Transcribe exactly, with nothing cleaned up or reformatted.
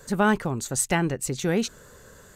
of icons for standard situations.